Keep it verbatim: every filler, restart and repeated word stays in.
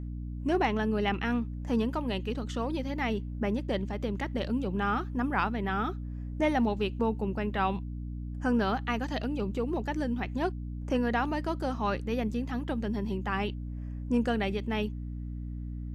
Nếu bạn là người làm ăn thì những công nghệ kỹ thuật số như thế này, bạn nhất định phải tìm cách để ứng dụng nó, nắm rõ về nó. Đây là một việc vô cùng quan trọng. Hơn nữa, ai có thể ứng dụng chúng một cách linh hoạt nhất thì người đó mới có cơ hội để giành chiến thắng trong tình hình hiện tại. Nhưng cơn đại dịch này